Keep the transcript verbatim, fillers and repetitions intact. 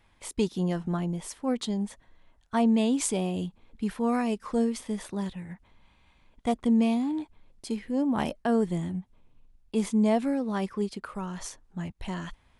Speaking of my misfortunes, I may say, before I close this letter, that the man to whom I owe them is never likely to cross my path.